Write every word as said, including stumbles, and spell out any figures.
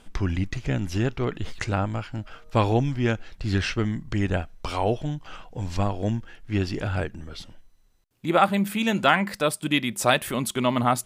Politikern sehr deutlich klar machen, warum wir diese Schwimmbäder brauchen und warum wir sie erhalten müssen. Lieber Achim, vielen Dank, dass du dir die Zeit für uns genommen hast.